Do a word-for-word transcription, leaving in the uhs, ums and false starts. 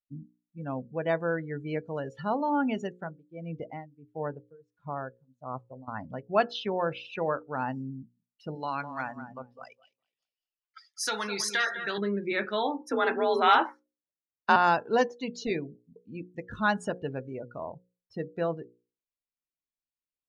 you know, whatever your vehicle is, how long is it from beginning to end before the first car comes off the line? Like, what's your short run to long, long run, run look like? So when so you when start you building the vehicle to when it rolls off? Uh, let's do two. You, the concept of a vehicle to build it.